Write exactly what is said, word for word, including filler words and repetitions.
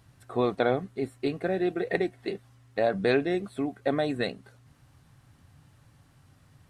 Coulter is incredibly addictive. Their buildings look amazing.